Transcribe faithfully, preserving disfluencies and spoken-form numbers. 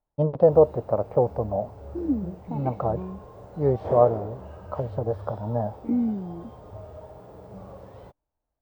任天堂って言ったら京都のうん、そうでなんかすね。由緒ある会社ですからね。うん。